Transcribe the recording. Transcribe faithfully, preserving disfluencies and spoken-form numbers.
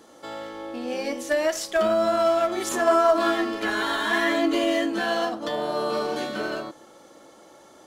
It's a story so unkind in the